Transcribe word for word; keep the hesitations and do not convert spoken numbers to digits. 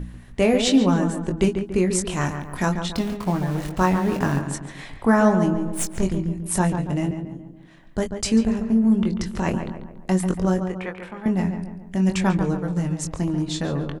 There she was, the big fierce cat, crouched in a corner with fiery eyes, growling and spitting at sight of an enemy, but too badly wounded to fight, as the blood that dripped from her neck and the tremble of her limbs plainly showed.